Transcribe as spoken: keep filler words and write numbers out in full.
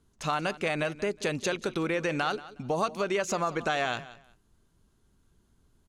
ਸਥਾਨਕ ਕੇਨਲ 'ਤੇ ਚੰਚਲ ਕਤੂਰੇ ਦੇ ਨਾਲ ਬਹੁਤ ਵਧੀਆ ਸਮਾਂ ਬਿਤਾਇਆ।